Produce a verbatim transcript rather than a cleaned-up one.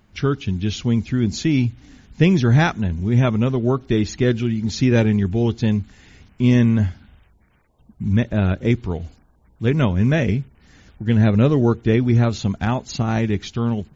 church and just swing through and see. Things are happening. We have another workday scheduled. You can see that in your bulletin in uh, April. No, in May. We're going to have another workday. We have some outside external